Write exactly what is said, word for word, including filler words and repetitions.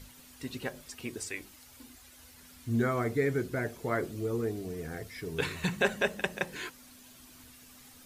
Did you get to keep the suit? No, I gave it back quite willingly, actually.